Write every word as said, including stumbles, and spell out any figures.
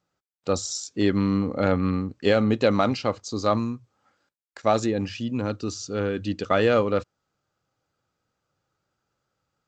dass eben ähm, er mit der Mannschaft zusammen quasi entschieden hat, dass äh, die Dreier- oder